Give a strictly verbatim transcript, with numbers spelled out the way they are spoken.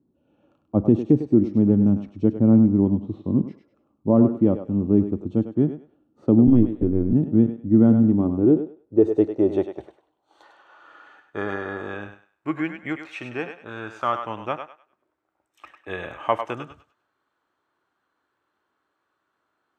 Ateşkes görüşmelerinden çıkacak herhangi bir olumsuz sonuç, varlık fiyatlarını zayıflatacak ve savunma ilkelerini ve güvenli limanları destekleyecektir. Ee, bugün yurt içinde e, saat onda e, haftanın